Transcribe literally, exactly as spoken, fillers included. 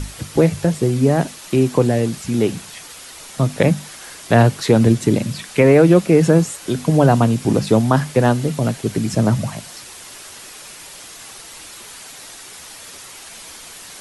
respuesta sería eh, con la del silencio, ¿ok? La acción del silencio. Creo yo que esa es como la manipulación más grande con la que utilizan las mujeres.